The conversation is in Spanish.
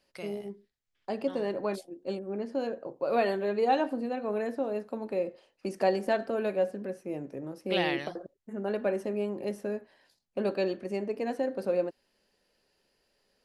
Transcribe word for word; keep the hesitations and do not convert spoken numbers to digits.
Que, Mm, Hay que no, tener, bueno, el Congreso de, bueno, en realidad la función del Congreso es como que fiscalizar todo lo que hace el presidente, ¿no? Si claro, para el Congreso no le parece bien eso, lo que el presidente quiere hacer, pues obviamente.